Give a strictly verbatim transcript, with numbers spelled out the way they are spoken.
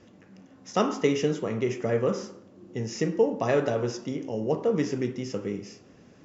some stations will engage drivers in simple biodiversity or water visibility surveys